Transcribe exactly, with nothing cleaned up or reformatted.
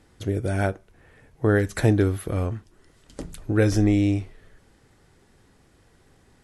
me of that, where it's kind of um, resiny,